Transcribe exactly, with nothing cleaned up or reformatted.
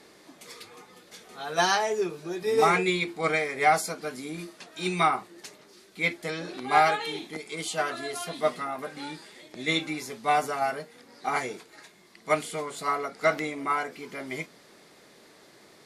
मणिपुर रियासत जी ईमा केतल market Asia जे सब खां वॾी लेडीज़ बाज़ार आहे। पंज सौ साल कदीम मार्केट में